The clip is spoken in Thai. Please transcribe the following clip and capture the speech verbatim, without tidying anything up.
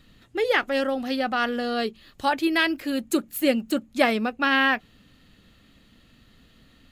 ไม่อยากไปโรงพยาบาลเลยเพราะที่นั่นคือจุดเสี่ยงจุดใหญ่มาก